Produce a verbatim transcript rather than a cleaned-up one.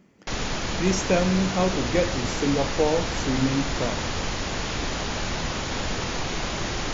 Please tell me how to get to Singapore Swimming Club.